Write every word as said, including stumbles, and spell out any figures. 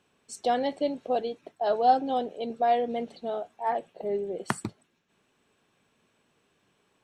is Jonathan Porritt, a well-known environmental activist.